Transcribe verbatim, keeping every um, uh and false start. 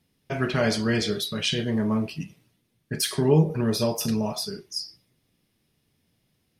Advertise razors by shaving a monkey. It's cruel and results in lawsuits.